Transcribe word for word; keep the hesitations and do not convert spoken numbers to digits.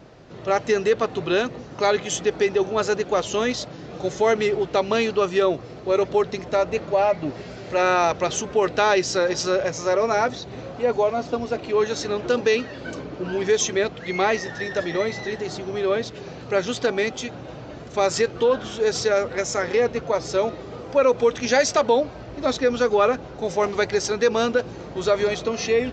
para atender Pato Branco. Claro que isso depende de algumas adequações, conforme o tamanho do avião, o aeroporto tem que estar adequado para suportar essa, essa, essas aeronaves. E agora nós estamos aqui hoje assinando também um investimento de mais de trinta milhões, trinta e cinco milhões, para justamente fazer toda essa readequação para o aeroporto que já está bom, e nós queremos agora, conforme vai crescendo a demanda, os aviões estão cheios,